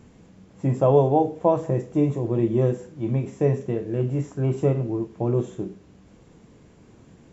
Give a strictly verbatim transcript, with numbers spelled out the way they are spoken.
since our workforce has changed over the years it makes sense that legislation would follow suit